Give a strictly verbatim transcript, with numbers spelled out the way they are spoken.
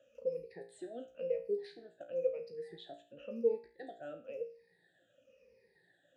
Kommunikation an der Hochschule für angewandte Wissenschaften Hamburg im Rahmen eines